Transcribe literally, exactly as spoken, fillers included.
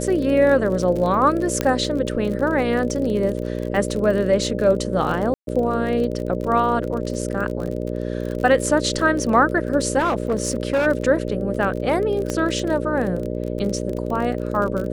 a year, there was a long discussion between her aunt and Edith as to whether they should go to the Isle of Wight, abroad, or to Scotland. But at such times Margaret herself was secure of drifting without any exertion of her own into the quiet harbour